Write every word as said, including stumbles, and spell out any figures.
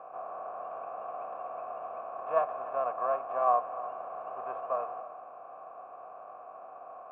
Jackson's done a great job with this boat.